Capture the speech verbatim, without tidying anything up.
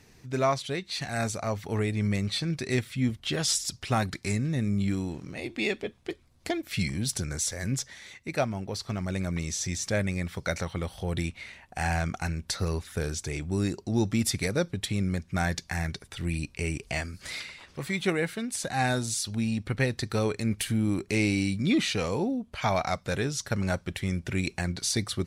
The last stretch, as I've already mentioned, if you've just plugged in and you may be a bit, bit confused in a sense, igama Nkosikhona Malinga Mnisi standing in for Katlego Legodi um, until Thursday. We'll, we'll be together between midnight and three a.m. For future reference, as we prepare to go into a new show, Power Up that is, coming up between three and six with